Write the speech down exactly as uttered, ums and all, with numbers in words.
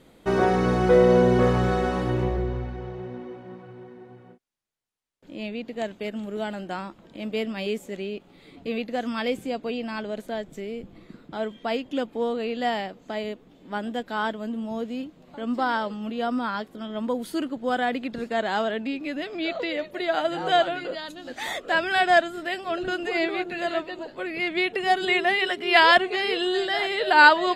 என் வீட்டுக்காரர் பேர் முருகானந்தான், என் பேர் மகேஸ்வரி. என் வீட்டுக்காரர் மலேசியா போய் நாலு வருஷம் ஆச்சு. அவர் பைக்கில் போகையில் பை வந்த கார் வந்து மோதி ரொம்ப முடியாம ஆக்சிடென்ட், ரொம்ப உசுருக்கு போராடிக்கிட்டு இருக்காரு. அவரை நீங்க தான் மீட்டு எப்படியாவது தரணும். தமிழ்நாடு அரசு தான் கொண்டு வந்து என் வீட்டுக்காரர் என் வீட்டுக்காரர் எனக்கு யாருமே இல்லை.